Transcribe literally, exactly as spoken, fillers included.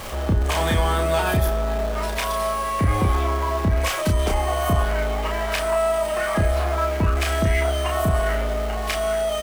Only one life.